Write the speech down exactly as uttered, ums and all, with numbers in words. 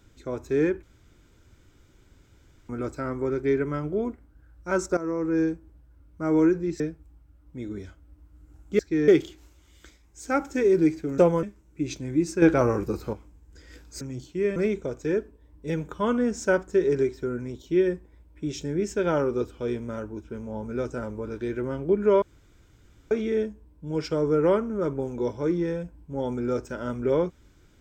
کاتب معاملات اموال غیر منقول از قرار مواردی است میگویم. یک، ثبت الکترونیکی سامان پیشنویس قراردادها. الکترونیکی کاتب امکان ثبت الکترونیکی پیشنویس قراردادهای مربوط به معاملات اموال غیر منقول را برای مشاوران و بنگاه‌های معاملات املاک